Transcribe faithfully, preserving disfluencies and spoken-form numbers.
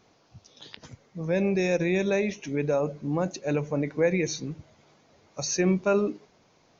When they are realized without much allophonic variation, a simple